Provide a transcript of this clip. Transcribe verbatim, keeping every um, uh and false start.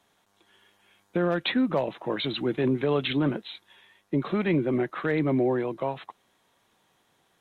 There are two golf courses within village limits, including the McRae Memorial Golf Course.